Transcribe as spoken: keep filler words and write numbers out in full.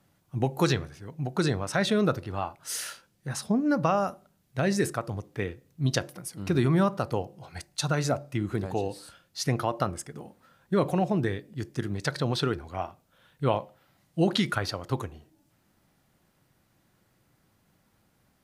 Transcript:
僕個人はですよ、僕個人は最初読んだ時はいやそんな場大事ですかと思って見ちゃってたんですよ、うん、けど読み終わった後めっちゃ大事だっていうふうにこう視点変わったんですけど、要はこの本で言ってるめちゃくちゃ面白いのが、要は大きい会社は特に